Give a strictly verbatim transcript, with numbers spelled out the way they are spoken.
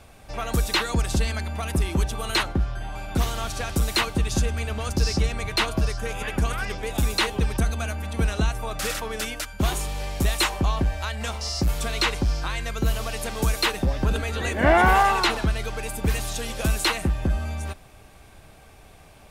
Problem with your girl with a shame, I can probably tell you what you wanna know. Calling all shots from the coach to the shit, make the most of the game, make a toast to the click, get the coach to the bitch, getting dipped. Then we talk about our future and our lives for a bit before we leave. Us, that's all I know. Trying to get it, I ain't never let nobody tell me where to fit it. With a major label, yeah. My nigga, but it's a business to show you can understand.